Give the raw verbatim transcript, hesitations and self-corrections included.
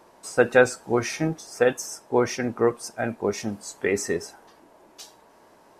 such as quotient sets, quotient groups, and quotient spaces.